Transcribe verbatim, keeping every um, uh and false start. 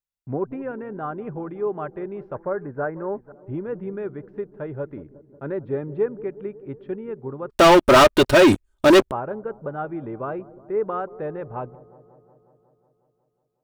મોટી અને નાની હોડીઓ માટેની સફળ ડિઝાઇનો ધીમે ધીમે વિકસિત થઈ હતી અને જેમ જેમ કેટલીક ઇચ્છનીય ગુણવત્તાઓ પ્રાપ્ત થઈ અને પારંગત બનાવી લેવાઈ તે બાદ તેને ભાગ